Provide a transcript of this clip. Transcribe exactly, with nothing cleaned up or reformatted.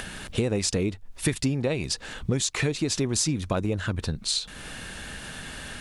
Here they stayed fifteen days, most courteously received by the inhabitants.